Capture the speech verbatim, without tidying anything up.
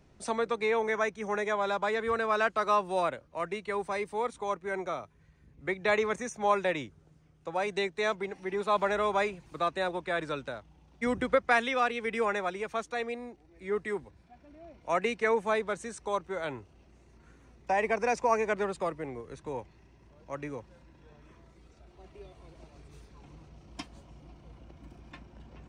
समझ तो गए होंगे भाई कि होने क्या वाला है भाई। अभी होने वाला है tug of war Audi Q five four scorpion का, big daddy versus small daddy. तो भाई देखते हैं, वीडियो साथ बने रहो भाई, बताते हैं आपको क्या रिजल्ट है। यूट्यूब पे पहली बार ये वीडियो आने वाली है, first time in YouTube. Audi Q five versus scorpion. Tight कर दे रहा, इसको आगे कर दे स्कॉर्पियन को, इसको ऑडी को।